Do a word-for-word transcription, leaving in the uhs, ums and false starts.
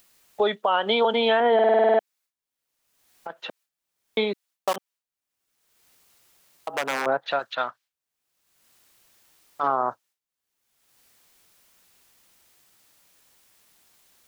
कोई पानी वानी है? अच्छा बना हुआ है, अच्छा अच्छा। हाँ